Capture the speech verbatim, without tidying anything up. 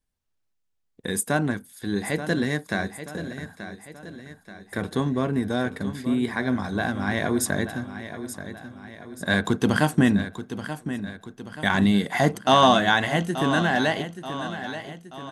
استنى في الحتة اللي هي بتاعت كرتون بارني ده، كان في حاجة معلقة معايا قوي ساعتها. آه كنت بخاف منه كنت بخاف منه كنت بخاف يعني حت اه يعني حتة ان انا الاقي